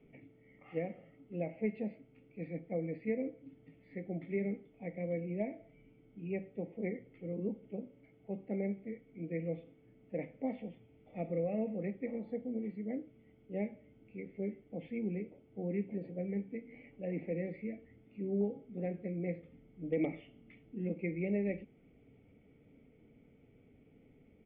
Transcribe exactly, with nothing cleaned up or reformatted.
¿ya? Las fechas que se establecieron se cumplieron a cabalidad y esto fue producto justamente de los traspasos aprobados por este Consejo Municipal, ya que fue posible cubrir principalmente la diferencia que hubo durante el mes de marzo. Lo que viene de aquí